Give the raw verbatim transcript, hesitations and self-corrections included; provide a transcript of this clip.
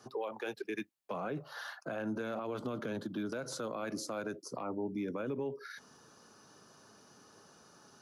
or I'm going to let it by. And uh, I was not going to do that, so I decided I will be available.